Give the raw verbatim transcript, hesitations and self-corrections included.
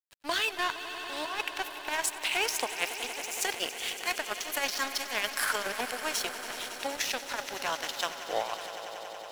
Might not like the fast-paced life in the city， 代表住在乡间的人可能不会喜欢都市快步调的生活。